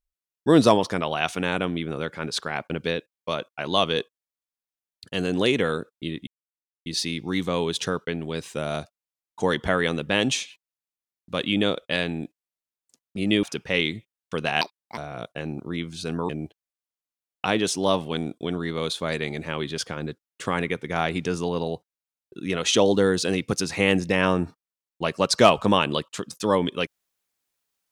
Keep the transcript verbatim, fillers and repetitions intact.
Maroon's almost kind of laughing at him, even though they're kind of scrapping a bit, but I love it. And then later, you, you see Revo is chirping with uh, Corey Perry on the bench, but you know, and you knew to pay for that, uh, and Reeves and Maroon. I just love when when Revo is fighting and how he's just kind of trying to get the guy. He does the little, you know, shoulders, and he puts his hands down, like, let's go, come on, like tr- throw me, like